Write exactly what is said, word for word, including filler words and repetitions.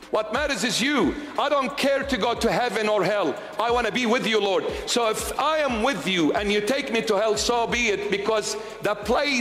What matters is you. I don't care to go to heaven or hell. I want to be with you, Lord. So if I am with you and you take me to hell, so be it, because the place